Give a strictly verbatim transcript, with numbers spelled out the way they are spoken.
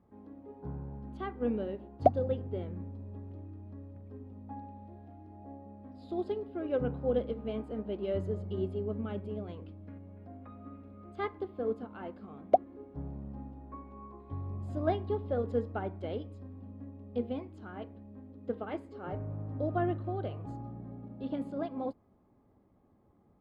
Tap Remove to delete them. Sorting through your recorded events and videos is easy with My D-Link. Tap the filter icon. Select your filters by date, event type, device type, or by recordings. You can select multiple